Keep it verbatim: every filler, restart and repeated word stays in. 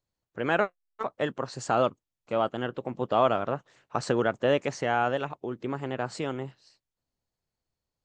Primero, el procesador que va a tener tu computadora, ¿verdad? Asegurarte de que sea de las últimas generaciones